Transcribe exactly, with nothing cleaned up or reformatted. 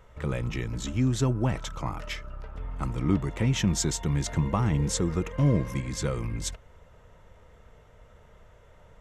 engines use a wet clutch, and the lubrication system is combined so that all these zones